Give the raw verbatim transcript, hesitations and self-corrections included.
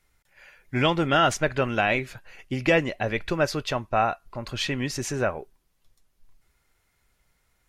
Le lendemain à SmackDown Live, il gagne avec Tommaso Ciampa contre Sheamus et Cesaro.